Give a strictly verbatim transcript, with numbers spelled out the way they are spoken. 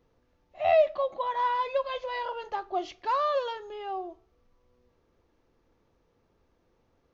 Ei, com caralho, o gajo vai arrebentar com a escala, meu.